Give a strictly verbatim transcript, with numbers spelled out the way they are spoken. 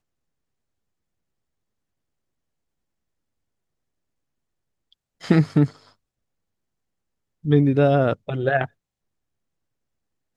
مندي ده فلاح.